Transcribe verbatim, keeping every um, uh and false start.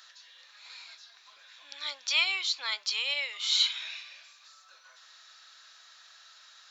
надеюсь надеюсь